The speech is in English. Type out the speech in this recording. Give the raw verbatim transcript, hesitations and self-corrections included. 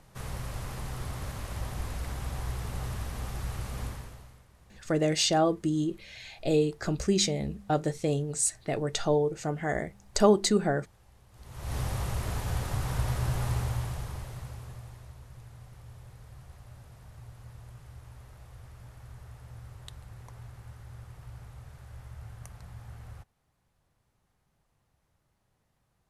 For there shall be a completion of the things that were told from her, told to her.